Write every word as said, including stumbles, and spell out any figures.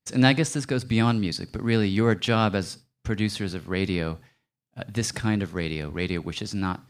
And I guess this goes beyond music, but really your job as producers of radio, uh, this kind of radio, radio which is not